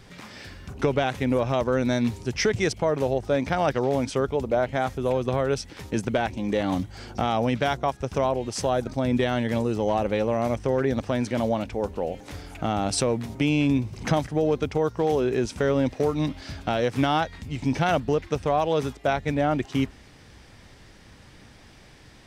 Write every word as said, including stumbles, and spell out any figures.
go back into a hover. And then the trickiest part of the whole thing, kind of like a rolling circle, the back half is always the hardest, is the backing down. Uh, when you back off the throttle to slide the plane down, you're going to lose a lot of aileron authority, and the plane's going to want a torque roll. Uh, so being comfortable with the torque roll is, is fairly important. Uh, if not, you can kind of blip the throttle as it's backing down to keep